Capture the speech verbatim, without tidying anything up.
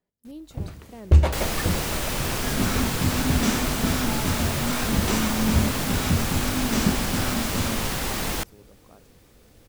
Nincsenek trendek. Epizódokat.